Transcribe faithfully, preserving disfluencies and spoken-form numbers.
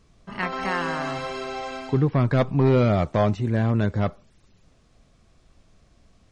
อากาศคุณผู้ฟังครับเมื่อตอนที่แล้วนะครับ